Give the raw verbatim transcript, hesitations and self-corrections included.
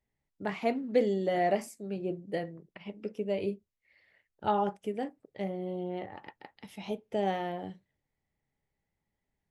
باحب الرسم جدًا، أحب كده إيه، أقعد كده آآ في حتة